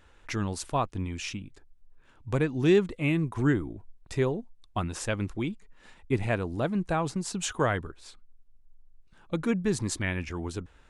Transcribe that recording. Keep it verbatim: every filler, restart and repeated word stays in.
Journals fought the news sheet. But it lived and grew till, on the seventh week, it had eleven thousand subscribers. A good business manager was a